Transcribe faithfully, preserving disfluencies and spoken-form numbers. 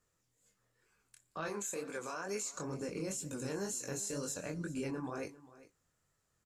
Ein febrewaris komme de earste bewenners en sille se ek begjinne mei